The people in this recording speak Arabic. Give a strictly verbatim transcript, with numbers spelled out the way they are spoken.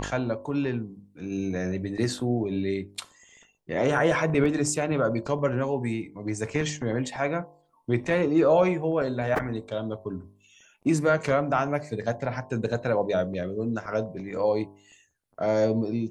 خلى كل ال- اللي بيدرسوا واللي يعني اي اي حد بيدرس يعني بقى بيكبر دماغه، بي... ما بيذاكرش، ما بيعملش حاجه. وبالتالي الاي اي هو اللي هيعمل الكلام ده كله. قيس بقى الكلام ده عندك في الدكاتره، حتى الدكاتره بقوا بيع- بيعملوا لنا حاجات بالاي اي.